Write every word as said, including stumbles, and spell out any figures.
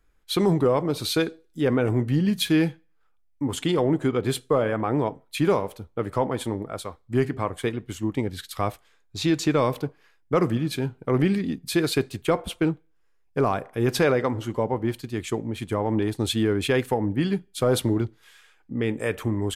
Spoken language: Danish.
så må hun gøre op med sig selv, jamen er hun villig til, måske ovenikøbet, og det spørger jeg mange om, tit og ofte, når vi kommer i sådan nogle altså, virkelig paradoksale beslutninger, de skal træffe. Jeg siger tit og ofte, hvad er du villig til? Er du villig til at sætte dit job på spil? Eller ej? Jeg taler ikke om, at hun skal gå op og vifte direktionen med sit job om næsen og sige, at hvis jeg ikke får min vilje, så er jeg smuttet. Men at hun